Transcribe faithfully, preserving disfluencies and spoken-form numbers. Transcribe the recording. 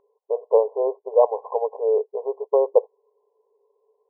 Entonces, digamos, como que ese tipo de personas